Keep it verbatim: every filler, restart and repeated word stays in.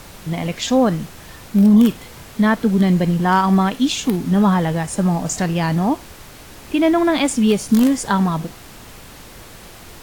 na eleksyon. Ngunit, natugunan ba nila ang mga issue na mahalaga sa mga Australiano? Tinanong ng S B S News ang mga